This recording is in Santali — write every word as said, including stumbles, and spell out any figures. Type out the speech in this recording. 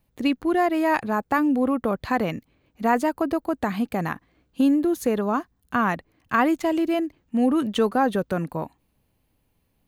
ᱛᱨᱤᱯᱩᱨᱟ ᱨᱮᱭᱟᱜ ᱨᱟᱛᱟᱝ ᱵᱩᱨᱩ ᱴᱚᱴᱷᱟ ᱨᱮᱱ ᱨᱟᱡᱟ ᱠᱚᱫᱚ ᱠᱚ ᱛᱟᱦᱮᱸᱠᱟᱱᱟ ᱦᱤᱱᱫᱩ ᱥᱮᱨᱣᱟ ᱟᱨ ᱟᱹᱨᱤᱼᱪᱟᱹᱞᱤ ᱨᱮᱱ ᱢᱩᱲᱩᱫ ᱡᱚᱜᱟᱣ ᱡᱚᱛᱚᱱ ᱠᱚ ᱾